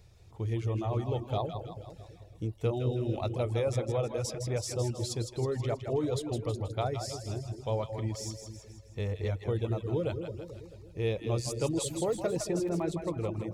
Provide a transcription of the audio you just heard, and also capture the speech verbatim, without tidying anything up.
regional e local. Então, através agora dessa criação do setor de apoio às compras locais, né, do qual a Cris é, é a coordenadora, é, nós estamos fortalecendo ainda mais o programa. Né?